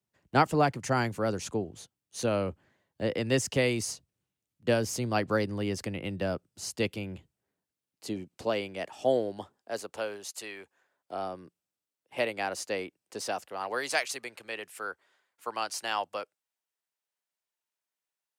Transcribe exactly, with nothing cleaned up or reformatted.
not for lack of trying for other schools. So in this case, does seem like Braden Lee is going to end up sticking to playing at home as opposed to um, heading out of state to South Carolina, where he's actually been committed for, for months now. But